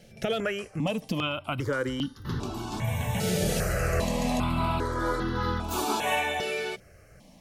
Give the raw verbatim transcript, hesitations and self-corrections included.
தலைமை மருத்துவ அதிகாரி.